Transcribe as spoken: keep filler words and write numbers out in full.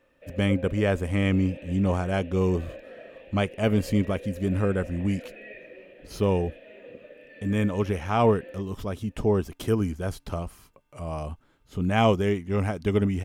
He's banged up. He has a hammy, and you know how that goes. Mike Evans seems like he's getting hurt every week. So, and then O J Howard, it looks like he tore his Achilles. That's tough. Uh, so now they they're gonna have, they're gonna be